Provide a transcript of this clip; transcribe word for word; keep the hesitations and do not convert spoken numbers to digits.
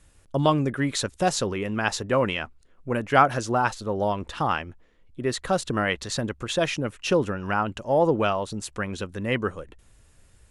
Among the Greeks of Thessaly and Macedonia, when a drought has lasted a long time, it is customary to send a procession of children round to all the wells and springs of the neighborhood.